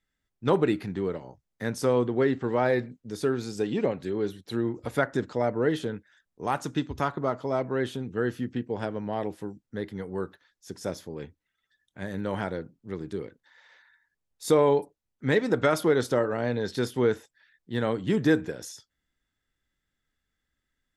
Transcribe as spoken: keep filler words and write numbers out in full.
nobody can do it all. And so the way you provide the services that you don't do is through effective collaboration. Lots of people talk about collaboration. Very few people have a model for making it work successfully and know how to really do it. So maybe the best way to start, Ryan, is just with, you know, you did this.